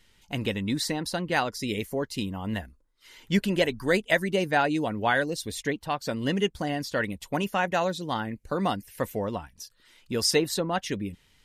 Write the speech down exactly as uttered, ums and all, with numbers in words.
and get a new Samsung Galaxy A fourteen on them. You can get a great everyday value on wireless with Straight Talk's unlimited plan starting at twenty-five dollars a line per month for four lines. You'll save so much you'll be